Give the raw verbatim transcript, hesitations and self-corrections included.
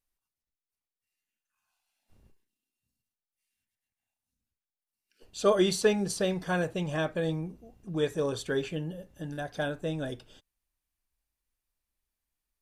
So are you saying the same kind of thing happening with illustration and that kind of thing? Like,